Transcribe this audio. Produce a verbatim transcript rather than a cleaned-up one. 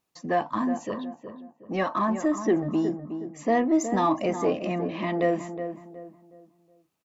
the answer. Your answer should be ServiceNow S A M handles